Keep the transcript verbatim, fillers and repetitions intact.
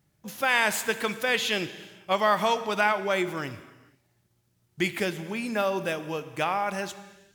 fast the confession of our hope without wavering, because we know that what God has